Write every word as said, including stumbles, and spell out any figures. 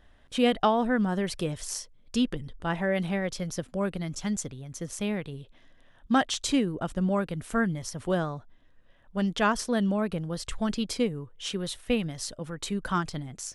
She had all her mother's gifts, deepened by her inheritance of Morgan intensity and sincerity, much, too, of the Morgan firmness of will. When Jocelyn Morgan was twenty-two, she was famous over two continents.